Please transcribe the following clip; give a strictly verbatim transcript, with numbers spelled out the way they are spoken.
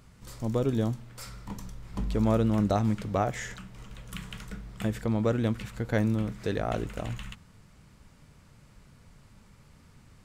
Mó barulhão. Porque eu moro num andar muito baixo. Aí fica mó barulhão porque fica caindo no telhado e tal.